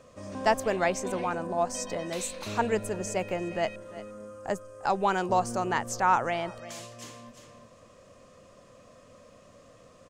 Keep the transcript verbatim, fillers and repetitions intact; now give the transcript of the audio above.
That's when races are won and lost, and there's hundredths of a second that are won and lost on that start ramp.